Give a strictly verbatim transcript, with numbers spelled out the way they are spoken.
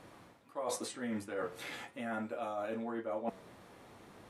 cross the streams there and uh, and worry about one.